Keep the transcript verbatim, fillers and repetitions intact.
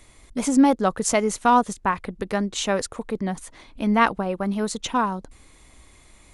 Missus Medlock had said his father's back had begun to show its crookedness in that way when he was a child.